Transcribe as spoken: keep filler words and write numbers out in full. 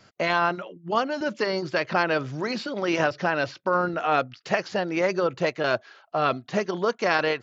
And one of the things that kind of recently has kind of spurred uh, Tech San Diego to take a um, take a look at it